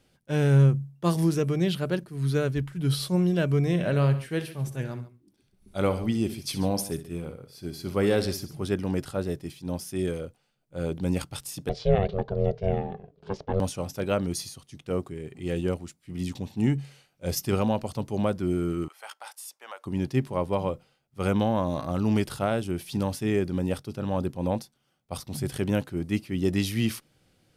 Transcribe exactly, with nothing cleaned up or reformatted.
Heu, par vos abonnés, je rappelle que vous avez plus de cent mille abonnés à l'heure actuelle sur Instagram. Alors oui, effectivement, ça a été, heu, ce ce voyage et ce projet de long métrage a été financé, heu heu, de manière participative avec ma communauté, heu, principalement sur Instagram, mais aussi sur TikTok et et ailleurs où je publie du contenu. Heu, c'était vraiment important pour moi de faire participer ma communauté pour avoir, heu, vraiment un un long métrage, heu, financé de manière totalement indépendante. Parce qu'on sait très bien que dès qu'il y a des juifs